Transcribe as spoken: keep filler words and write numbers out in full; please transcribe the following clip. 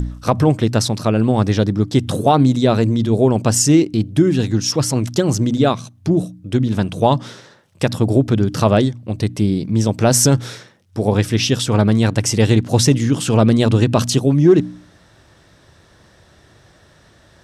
Rappelons que l'État central allemand a déjà débloqué trois milliards et demi d'euros l'an passé et deux virgule soixante-quinze milliards pour deux mille vingt-trois. Quatre groupes de travail ont été mis en place pour réfléchir sur la manière d'accélérer les procédures, sur la manière de répartir au mieux les